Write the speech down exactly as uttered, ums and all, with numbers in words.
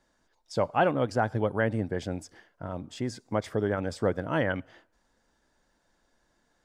So I don't know exactly what Randy envisions. Um, she's much further down this road than I am.